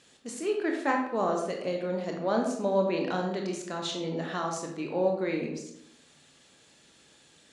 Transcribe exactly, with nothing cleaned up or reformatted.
The secret fact was that Edwin had once more been under discussion in the house of the Orgreaves.